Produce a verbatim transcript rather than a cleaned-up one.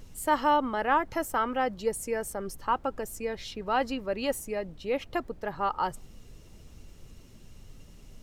सः मराठसाम्राज्यस्य संस्थापकस्य शिवाजीवर्यस्य ज्येष्ठपुत्रः आसीत्।